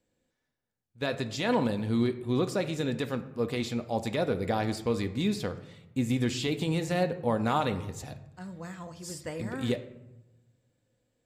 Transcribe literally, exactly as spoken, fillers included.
that the gentleman who who looks like he's in a different location altogether, the guy who supposedly abused her, is either shaking his head or nodding his head. Oh, wow. He was there? Yeah.